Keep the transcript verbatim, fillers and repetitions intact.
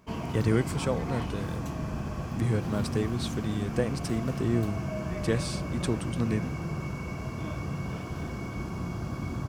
Ja, det er jo ikke for sjovt, at øh, vi hørte Miles Davis, fordi dagens tema, det er jo jazz i to tusind nitten.